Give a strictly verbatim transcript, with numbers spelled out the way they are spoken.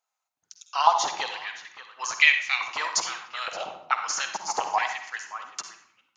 Archer Gilligan was again found guilty of murder and was sentenced to life imprisonment.